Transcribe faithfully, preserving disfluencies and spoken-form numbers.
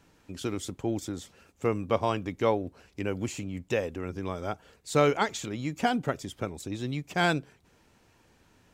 sort of supporters from behind the goal, you know, wishing you dead or anything like that. So actually, you can practice penalties and you can